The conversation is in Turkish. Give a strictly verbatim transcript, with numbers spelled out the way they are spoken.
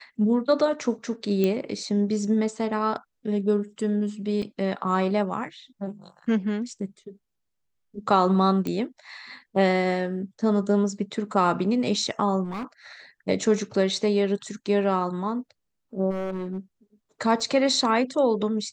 Burada da çok çok iyi. E, şimdi biz mesela, eee, görüştüğümüz bir, eee, aile var. Eee, Hı hı. işte Türk Türk Alman diyeyim. Emm, tanıdığımız bir Türk abinin eşi Alman. Eee, çocuklar işte yarı Türk yarı Alman. Emm, kaç kere şahit oldum.